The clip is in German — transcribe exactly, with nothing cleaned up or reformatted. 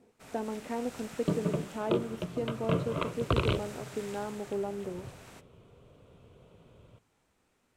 Da man keine Konflikte mit Italien riskieren wollte, verzichtete man auf den Namen Rolando.